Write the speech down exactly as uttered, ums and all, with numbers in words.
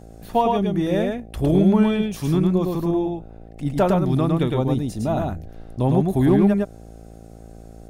소화변비에 도움을 주는 것으로 일단은 문헌 결과는 있지만 너무 고용량